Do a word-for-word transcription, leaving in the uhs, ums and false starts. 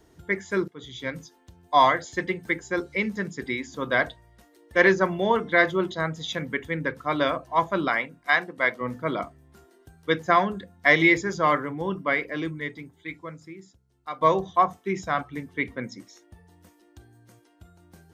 pixel positions or setting pixel intensity so that there is a more gradual transition between the color of a line and the background color. With sound, aliases are removed by eliminating frequencies above half the sampling frequencies.